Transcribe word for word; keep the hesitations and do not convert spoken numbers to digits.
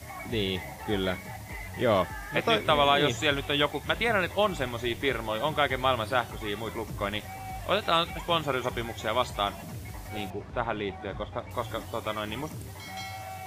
Niin, kyllä. Joo. Et no nyt tavallaan niin. Jos siellä nyt on joku... Mä tiedän, että on semmosia firmoja, on kaiken maailman sähköisiä muita lukkoja, niin otetaan sponsorisopimuksia vastaan niinku tähän liittyen, koska, koska tota noin, niin musta